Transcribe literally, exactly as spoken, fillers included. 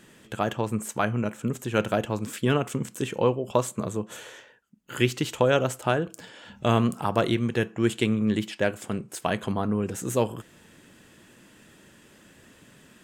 dreitausendzweihundertfünfzig oder dreitausendvierhundertfünfzig Euro kosten, also richtig teuer das Teil, ähm, aber eben mit der durchgängigen Lichtstärke von zwei Komma null. Das ist auch